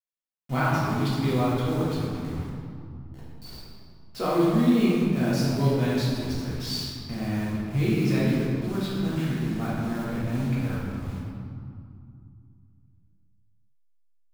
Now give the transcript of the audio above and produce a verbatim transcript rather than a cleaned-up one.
Wow, there used to be a lot of toilets. So I was reading uh, some World Bank statistics, and Haiti is actually the poorest country in Latin America and Caribbean.